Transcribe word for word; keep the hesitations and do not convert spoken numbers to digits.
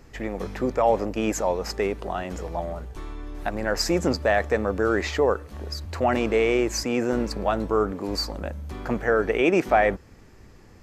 shooting over two thousand geese out of the state blinds alone. I mean, our seasons back then were very short. It was twenty day seasons, one bird goose limit, compared to eighty-five.